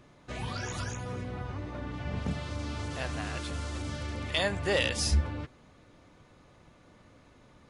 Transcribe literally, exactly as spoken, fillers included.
And that. And this.